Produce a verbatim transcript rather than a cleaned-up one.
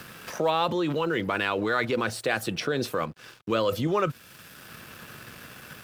probably wondering by now where I get my stats and trends from. Well, if you want to